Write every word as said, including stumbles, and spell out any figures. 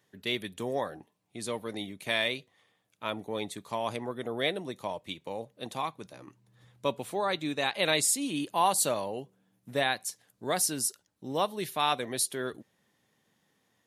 David Dorn. He's over in the U K. I'm going to call him. We're going to randomly call people and talk with them. But before I do that, and I see also that Russ's lovely father, Mister